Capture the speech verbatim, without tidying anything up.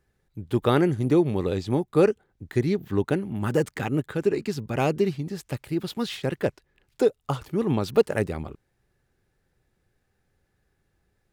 دکانن ہٕنٛدیو ملٲزمو کٔر غریب لوٗکن مدد کرنہٕ خٲطرٕ أکس برادری ہنٛدس تقریبس منٛز شرکت تہٕ اتھ میول مثبت ردعمل۔